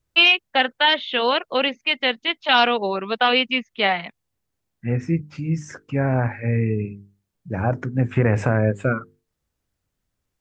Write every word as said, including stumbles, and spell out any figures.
ये करता शोर और इसके चर्चे चारों ओर, बताओ ये चीज क्या है। ऐसी चीज क्या है? यार तुमने फिर ऐसा ऐसा